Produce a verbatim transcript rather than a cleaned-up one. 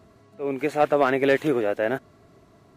तो उनके साथ अब आने के लिए ठीक हो जाता है ना।